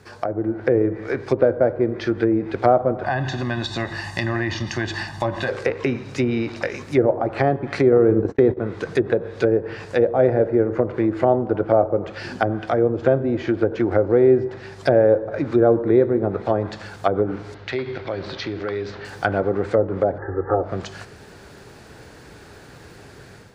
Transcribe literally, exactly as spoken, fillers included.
I will uh, put that back into the department and to the Minister in relation to it. But uh, the, uh, you know, I can't be clearer in the statement that uh, I have here in front of me from the department, and I understand the issues that you have raised. Uh, without labouring on the point, I will take the points that you have raised and I will refer them back to the department.